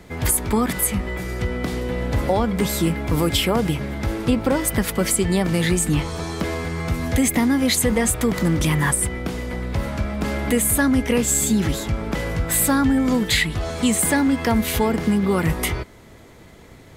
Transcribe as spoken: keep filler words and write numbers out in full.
в спорте, отдыхе, в учебе и просто в повседневной жизни. Ты становишься доступным для нас. Ты самый красивый, самый лучший и самый комфортный город.